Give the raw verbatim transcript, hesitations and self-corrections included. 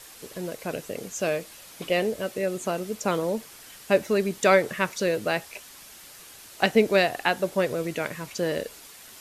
and that kind of thing. So again, at the other side of the tunnel, hopefully we don't have to, like, I think we're at the point where we don't have to